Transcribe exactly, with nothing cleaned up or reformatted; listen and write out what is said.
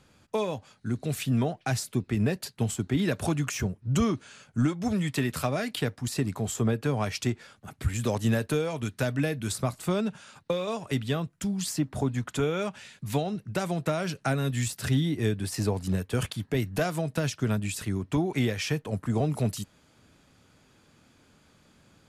Or, le confinement a stoppé net dans ce pays la production. Deux, le boom du télétravail qui a poussé les consommateurs à acheter plus d'ordinateurs, de tablettes, de smartphones. Or, eh bien, tous ces producteurs vendent davantage à l'industrie de ces ordinateurs qui payent davantage que l'industrie auto et achètent en plus grande quantité.